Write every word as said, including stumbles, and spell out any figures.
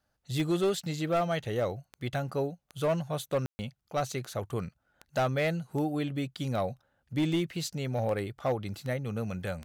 निneteen seventy-five मायथाइयाव बिथांखौ जन हस्टननि क्लासिक सावथुन द मैन हु विल बी किंगआव बिली फिशनी महरै फाव दिन्थिनाय नुनो मोनदों।